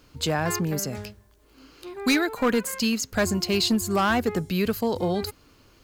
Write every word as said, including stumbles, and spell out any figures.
Jazz music. We recorded Steve's presentations live at the beautiful old